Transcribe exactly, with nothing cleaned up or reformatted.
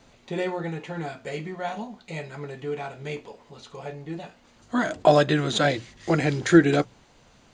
Today we're going to turn a baby rattle, and I'm going to do it out of maple. Let's go ahead and do that. Alright, all I did was I went ahead and trued it up